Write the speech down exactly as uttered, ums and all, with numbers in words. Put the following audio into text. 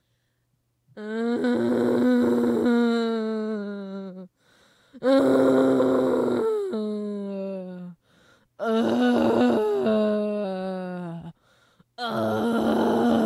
嗯嗯呃呃呃